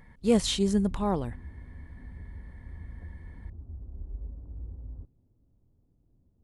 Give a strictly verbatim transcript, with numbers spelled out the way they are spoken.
Yes, she's in the parlor.